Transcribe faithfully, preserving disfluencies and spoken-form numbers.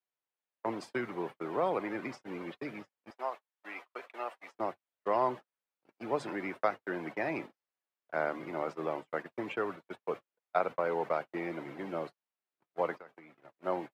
unsuitable for the role. I mean, at least in the English league, he's, he's not really quick enough. He's not strong. He wasn't really a factor in the game, um, you know, as a lone striker. Tim Sherwood just put Adebayor back in. I mean, who knows what exactly, you know, no